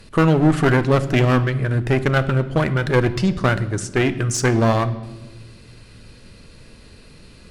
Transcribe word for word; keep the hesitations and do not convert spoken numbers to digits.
Colonel Rufford had left the army and had taken up an appointment at a tea-planting estate in Ceylon.